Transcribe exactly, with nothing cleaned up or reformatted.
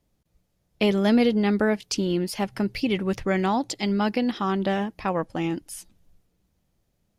A limited number of teams have competed with Renault and Mugen Honda power plants.